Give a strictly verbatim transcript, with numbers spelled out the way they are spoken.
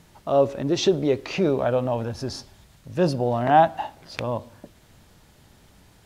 of, and this should be a Q. I don't know if this is visible or not. So